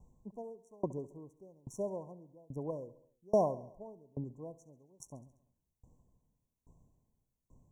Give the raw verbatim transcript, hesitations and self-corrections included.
Confederate soldiers who were standing several hundred yards away yelled and pointed in the direction of the whistling.